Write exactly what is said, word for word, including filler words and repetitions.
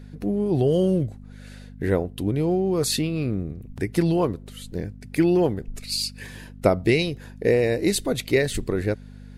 longo, já é um túnel assim de quilômetros, né? De quilômetros. Tá bem? É, esse podcast, o projeto